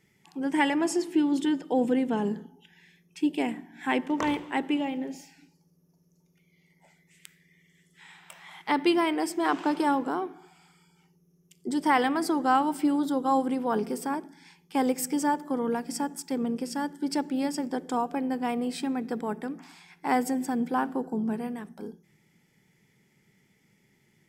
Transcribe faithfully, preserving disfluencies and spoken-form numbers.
The thalamus is fused with ovary wall. ठीक है. Epigynous. Epigynous में आपका क्या होगा, जो थैलेमस होगा वो फ्यूज होगा ओवरी वॉल के साथ, कैलिक्स के साथ, कोरोला के साथ, स्टेमन के साथ, विच appears at the top and the gynoecium at the bottom as in sunflower, cucumber and Apple.